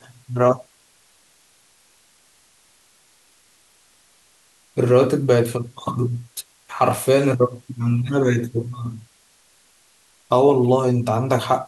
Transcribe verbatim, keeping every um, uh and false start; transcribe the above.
الرا- الرواتب بقت في الأرض. حرفيا الرواتب عندنا بقت في الأرض. اه والله انت عندك حق.